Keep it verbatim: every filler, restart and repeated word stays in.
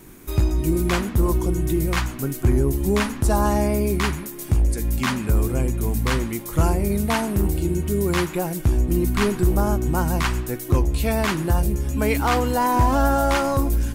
อยู่นั้นตัวคนเดียวมันเปลี่ยวหัวใจจะกินอะไรก็ไม่มีใครนั่งกินด้วยกันมีเพื่อนตั้งมากมายแต่ก็แค่นั้นไม่เอาแล้ว